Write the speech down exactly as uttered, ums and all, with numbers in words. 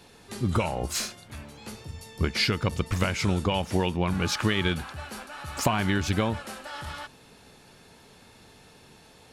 golf, which shook up the professional golf world when it was created five years ago.